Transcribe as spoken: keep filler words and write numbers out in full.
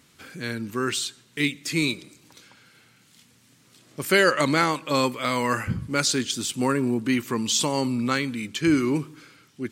and verse eighteen. A fair amount of our message this morning will be from Psalm ninety-two, which